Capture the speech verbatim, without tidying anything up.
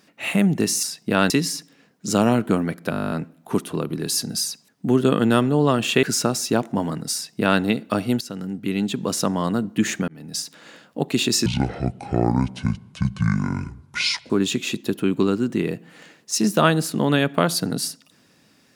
hem de yani siz zarar görmekten kurtulabilirsiniz. Burada önemli olan şey kısas yapmamanız. Yani ahimsa'nın birinci basamağına düşmemeniz. O kişi size hakaret etti diye, psikolojik şiddet uyguladı diye siz de aynısını ona yaparsanız